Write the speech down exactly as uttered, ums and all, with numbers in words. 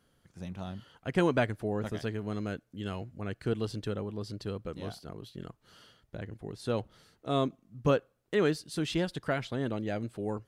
at the same time? I kind of went back and forth. Okay. It's like when I'm at, you know, when I could listen to it, I would listen to it, but yeah. most I was, you know, back and forth. So, um, but anyways, so she has to crash land on Yavin four.